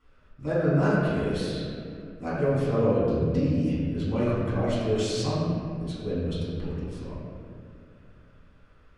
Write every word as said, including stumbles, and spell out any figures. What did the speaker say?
Then in that case, that young fellow at D is Michael Carstairs' son, exclaimed Mister Portlethorpe.